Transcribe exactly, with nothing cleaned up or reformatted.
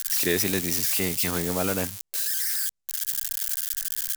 escribes y les dices que, que jueguen Valorant.